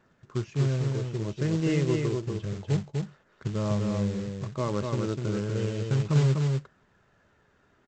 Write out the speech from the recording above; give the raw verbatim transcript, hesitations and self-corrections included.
볼 수 있는 곳이 뭐 샌디에고도 괜찮고 그 다음에 아까 말씀드렸던 엘에이 삼